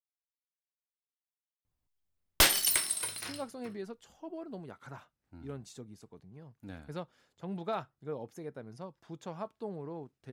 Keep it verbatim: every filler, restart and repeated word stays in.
심각성에 비해서 처벌은 너무 약하다. 음. 이런 지적이 있었거든요. 네. 그래서 정부가 이걸 없애겠다면서 부처 합동으로 대,